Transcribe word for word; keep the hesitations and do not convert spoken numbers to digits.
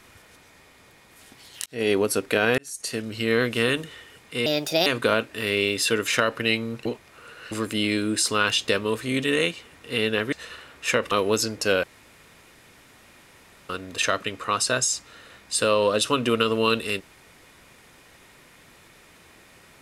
Hey, what's up guys? Tim here again. And, and today I've got a sort of sharpening overview slash demo for you today. And I sharp I wasn't uh, on the sharpening process, so I just want to do another one and